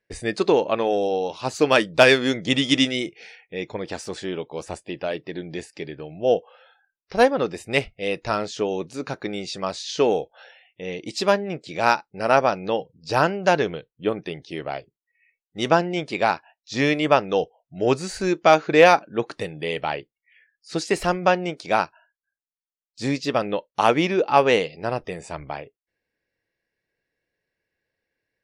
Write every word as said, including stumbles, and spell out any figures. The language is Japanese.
ですね。ちょっとあのー、発送前だいぶギリギリに、えー、このキャスト収録をさせていただいてるんですけれども、ただいまのですね、えー、単勝図確認しましょう。えー、いちばん人気がななばんのジャンダルム よんてんきゅうばい。にばん人気がじゅうにばんのモズスーパーフレア ろくてんゼロばい。そしてさんばん人気がじゅういちばんのアウィルアウェイ ななてんさんばい。